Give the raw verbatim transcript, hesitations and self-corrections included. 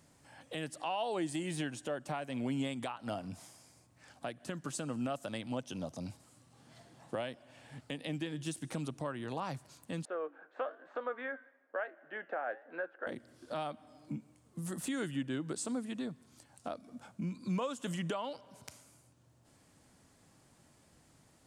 And it's always easier to start tithing when you ain't got none. Like ten percent of nothing ain't much of nothing, right? And, and then it just becomes a part of your life. And so, so some of you, right, do tithe, and that's great. Uh, a few of you do, but some of you do. Uh, m- most of you don't.